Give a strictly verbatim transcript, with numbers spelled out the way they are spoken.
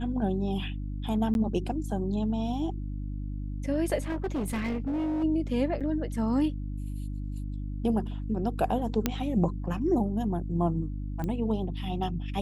năm rồi nha, hai năm mà bị cắm sừng nha má. Trời ơi, tại sao có thể dài được như, như thế vậy luôn vậy trời? Nhưng mà mà nó kể là tôi mới thấy là bực lắm luôn á, mà mình mà nó chỉ quen được hai năm, hai